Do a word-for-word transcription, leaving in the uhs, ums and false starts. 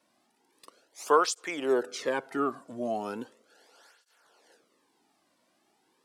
First Peter chapter one.